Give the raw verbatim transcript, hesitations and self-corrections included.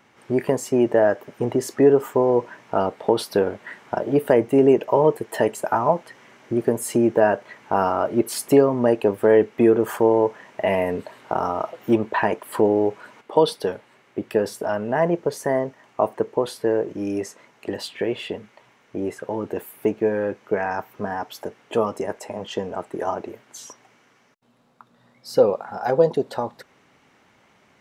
you can see that in this beautiful uh, poster, uh, if I delete all the text out, you can see that uh, it still make a very beautiful and uh, impactful poster, because ninety percent uh, of the poster is illustration, is all the figure, graph, maps that draw the attention of the audience. So uh, I went to talk to